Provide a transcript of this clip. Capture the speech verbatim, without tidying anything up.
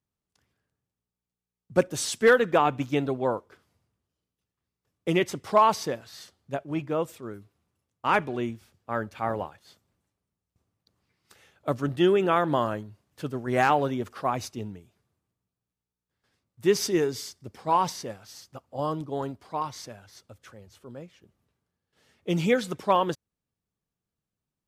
But the Spirit of God began to work. And it's a process that we go through, I believe, our entire lives, of renewing our mind to the reality of Christ in me. This is the process, the ongoing process of transformation. And here's the promise.